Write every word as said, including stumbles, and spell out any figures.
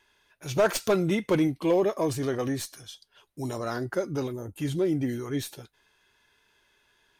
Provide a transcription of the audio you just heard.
Es va expandir per incloure els il·legalistes, una branca de l'anarquisme individualista.